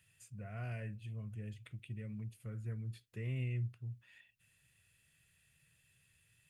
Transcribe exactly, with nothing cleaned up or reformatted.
cidade, uma viagem que eu queria muito fazer há muito tempo.